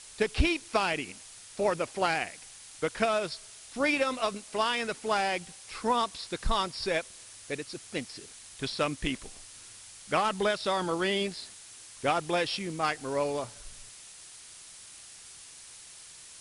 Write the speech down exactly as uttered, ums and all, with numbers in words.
to keep fighting for the flag, because freedom of flying the flag trumps the concept that it's offensive to some people. God bless our Marines. God bless you, Mike Marola.